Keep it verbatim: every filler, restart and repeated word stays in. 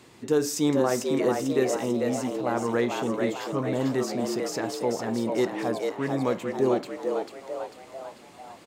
It does seem does like seem the Adidas like and Yeezy collaboration, collaboration is tremendously successful. I mean, it has pretty much built